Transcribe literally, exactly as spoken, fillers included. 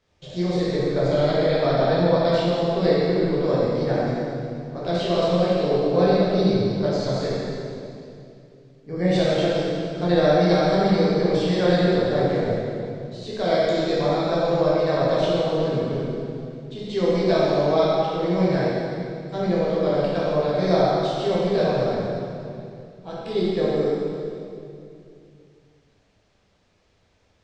引き寄せてくださらなければ誰も私のもとへ来ることはできない。私はその人を終わりの日に復活させる。預言者の書に、彼らは皆神によって教えられると書いてある。父から聞いて学んだ者は皆私のもとに来る。父を見た者は一人もいない。神のもとから来た者だけが父を見たのである。はっきり言っておく。